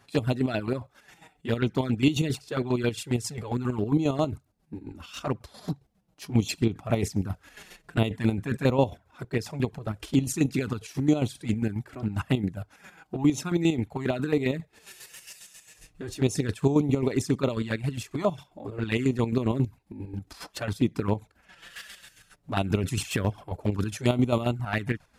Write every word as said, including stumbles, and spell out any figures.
걱정하지 말고요. 열흘 동안 네 시간씩 자고 열심히 했으니까 오늘은 오면 음, 하루 푹 주무시길 바라겠습니다. 그 나이 때는 때때로 학교의 성적보다 길 센치가 더 중요할 수도 있는 그런 나이입니다. 오이삼이님 고일 아들에게 열심히 했으니까 좋은 결과 있을 거라고 이야기해 주시고요. 오늘 내일 정도는 음, 푹 잘 수 있도록 만들어 주십시오. 공부도 중요합니다만 아이들